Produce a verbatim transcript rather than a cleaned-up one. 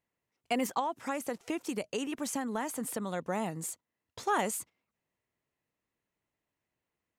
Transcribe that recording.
And is all priced at fifty to eighty percent less than similar brands. Plus,